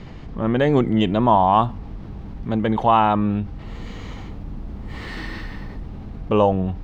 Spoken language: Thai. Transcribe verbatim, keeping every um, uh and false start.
มันไม่ได้หงุดหงิดนะหมอมันเป็นความปลง